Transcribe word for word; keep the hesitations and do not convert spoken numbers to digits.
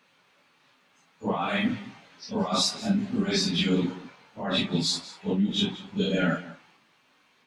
grime, rust, and residual particles polluted the air.